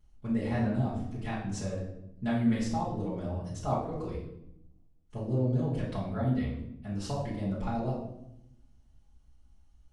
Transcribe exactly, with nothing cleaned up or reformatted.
When they had enough, the captain said, "Now you may stop, little mill, and stop quickly." The little mill kept on grinding, and the salt began to pile up.